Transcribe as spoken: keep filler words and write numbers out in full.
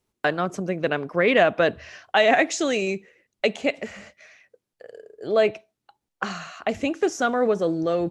not something that I'm great at, but I actually, I can't, like, I think the summer was a low